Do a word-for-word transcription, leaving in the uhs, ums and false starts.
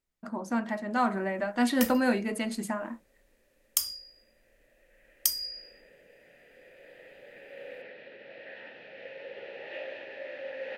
口算跆拳道之类的，但是都没有一个坚持下来。